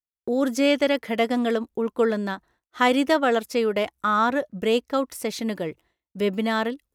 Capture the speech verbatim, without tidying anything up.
ഊർജ്ജേതര ഘടകങ്ങളും ഉൾക്കൊള്ളുന്ന ഹരിതവളർച്ചയുടെ ആറ് ബ്രേക്ക്ഔട്ട് സെഷനുകൾ വെബിനാറിൽ